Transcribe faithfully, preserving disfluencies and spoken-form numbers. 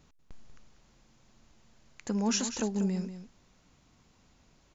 ты можешь остроумие